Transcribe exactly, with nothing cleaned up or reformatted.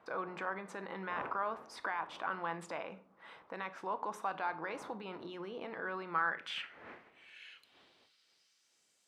Odin Jorgensen and Matt Groth scratched on Wednesday. The next local sled dog race will be in Ely in early March.